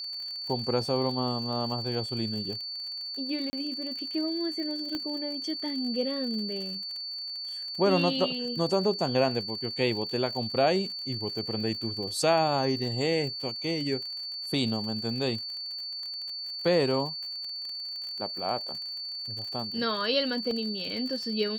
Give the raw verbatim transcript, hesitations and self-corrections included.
comprar esa broma nada más de gasolina y ya. Y yo le dije, pero ¿qué, qué vamos a hacer nosotros con una bicha tan grande? Bueno, no, ta- Y no tanto tan grande, porque, ok, vos te la compráis y vos te prendéis tus dos aires, esto, aquello, fino, ¿me entendéis? Pero la plata es bastante. no, y el mantenimiento, eso lleva un